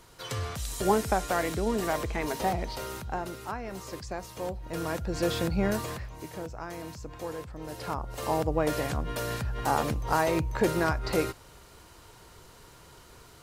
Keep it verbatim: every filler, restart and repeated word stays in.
Once I started doing it, I became attached. Um, I am successful in my position here because I am supported from the top all the way down. Um, I could not take